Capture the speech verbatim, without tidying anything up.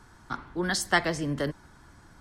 unes taques intensives